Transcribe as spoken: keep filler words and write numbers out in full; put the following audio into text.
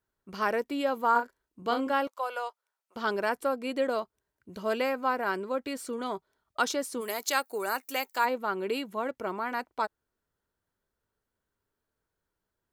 भारतीय वाग, बंगाल कोलो, भांगराचो गीदडो, धोले वा रानवटी सुणो अशे सुण्याच्या कुळांतले कांय वांगडीय व्हड प्रमाणांत पातळटात.